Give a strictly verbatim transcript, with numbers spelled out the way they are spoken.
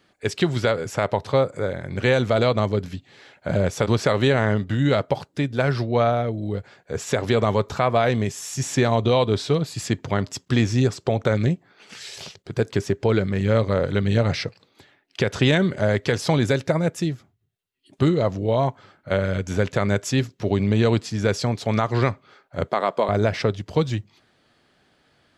Est-ce que vous a, ça apportera euh, une réelle valeur dans votre vie? Euh, ça doit servir à un but, apporter de la joie ou euh, servir dans votre travail, mais si c'est en dehors de ça, si c'est pour un petit plaisir spontané, peut-être que c'est pas le meilleur, euh, le meilleur achat. Quatrième, euh, quelles sont les alternatives? Il peut avoir euh, des alternatives pour une meilleure utilisation de son argent euh, par rapport à l'achat du produit.